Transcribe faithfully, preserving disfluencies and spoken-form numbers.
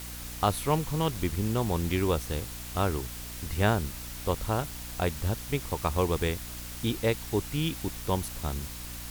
আশ্ৰমখনত বিভিন্ন মন্দিৰো আছে আৰু ধ্যান তথা আধ্যাত্মিক সকাহৰ বাবে ই এক অতি উত্তম স্থান।